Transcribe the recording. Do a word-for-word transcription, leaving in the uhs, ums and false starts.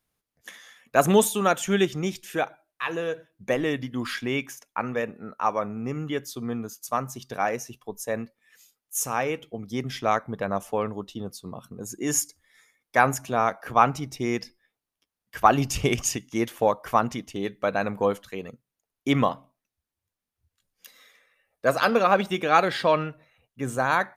Das musst du natürlich nicht für alle Bälle, die du schlägst, anwenden, aber nimm dir zumindest zwanzig, dreißig Prozent Zeit, um jeden Schlag mit deiner vollen Routine zu machen. Es ist ganz klar Quantität, Qualität geht vor Quantität bei deinem Golftraining. Immer. Das andere habe ich dir gerade schon gesagt.